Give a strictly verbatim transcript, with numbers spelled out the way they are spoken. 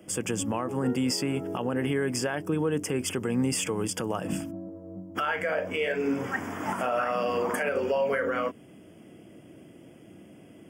such as Marvel and D C, I wanted to hear exactly what it takes to bring these stories to life. I got in uh, kind of the long way around.